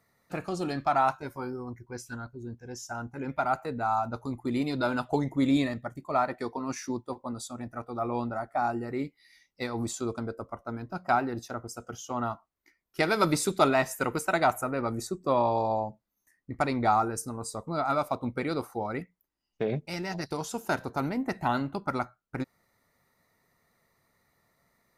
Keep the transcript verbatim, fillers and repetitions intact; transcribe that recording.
Altre cose le ho imparate, poi anche questa è una cosa interessante, le ho imparate da, da coinquilini o da una coinquilina in particolare che ho conosciuto quando sono rientrato da Londra a Cagliari e ho vissuto, ho cambiato appartamento a Cagliari. C'era questa persona che aveva vissuto all'estero, questa ragazza aveva vissuto, mi pare in Galles, non lo so, aveva fatto un periodo fuori sì. E lei ha detto ho sofferto talmente tanto per la... Per